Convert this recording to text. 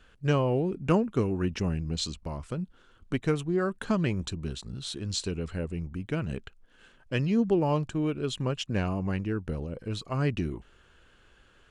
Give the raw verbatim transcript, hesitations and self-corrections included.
"No, don't go," rejoined Missus Boffin, "because we are coming to business instead of having begun it, and you belong to it as much now, my dear Bella, as I do."